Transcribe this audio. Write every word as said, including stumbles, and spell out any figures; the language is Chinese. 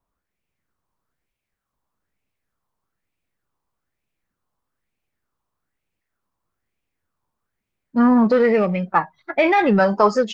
嗯，对对对，我明白。哎，那你们都是